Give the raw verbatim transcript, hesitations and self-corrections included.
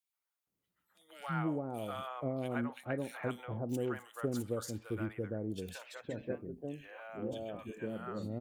Wow. Wow. Um, I Um, don't I I don't I have I no have no frame of reference Friends to that he reference that said he either. said that either. Yeah, Yeah, yeah. yeah, bro.